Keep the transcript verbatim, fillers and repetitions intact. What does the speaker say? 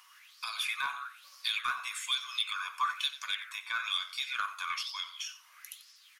Al final, el bandy fue el único deporte practicado aquí durante los Juegos.